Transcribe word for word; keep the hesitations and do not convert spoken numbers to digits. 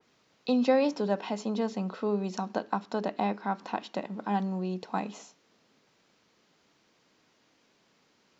injuries to the passengers and crew resulted after the aircraft touched the runway twice